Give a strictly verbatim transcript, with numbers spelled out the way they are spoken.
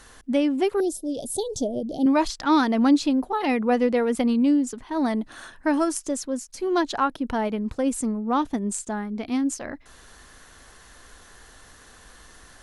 They vigorously assented and rushed on, and when she inquired whether there was any news of Helen, her hostess was too much occupied in placing Rothenstein to answer.